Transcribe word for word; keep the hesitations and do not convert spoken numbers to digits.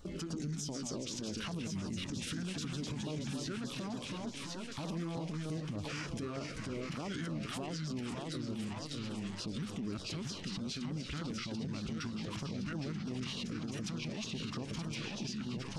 Den Insights aus der Comedy. Ich bin Felix und hier kommt meine Filmeklar, Adrian Redner, der, der gerade eben quasi so, quasi so, so mitgewirkt hat. Ich muss hier nur die Playback schauen mit meinem Ton. In dem Moment, wo ich den französischen Ausdruck gedroppt habe, ich auch